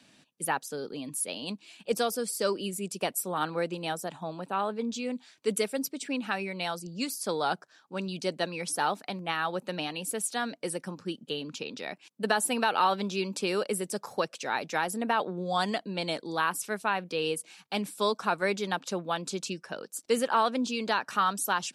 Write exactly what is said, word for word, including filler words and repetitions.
is absolutely insane. It's also so easy to get salon-worthy nails at home with Olive and June. The difference between how your nails used to look when you did them yourself and now with the Mani system is a complete game changer. The best thing about Olive and June too is it's a quick dry. Dries in about one minute, lasts for five days, and full coverage in up to one to two coats. Visit olive and june dot com slash